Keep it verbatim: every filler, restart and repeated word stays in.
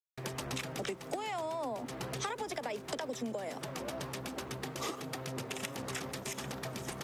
아, 내 거예요. 할아버지가 나 이쁘다고 준 거예요.